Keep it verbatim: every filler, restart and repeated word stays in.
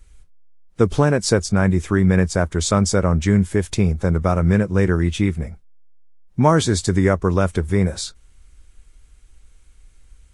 The planet sets ninety-three minutes after sunset on June fifteenth and about a minute later each evening. Mars is to the upper left of Venus.